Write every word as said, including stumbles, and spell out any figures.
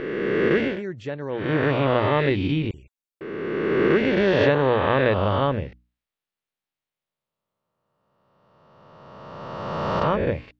Brigadier General Ahmed Eidi. General Ahmed Ahmed. Topic.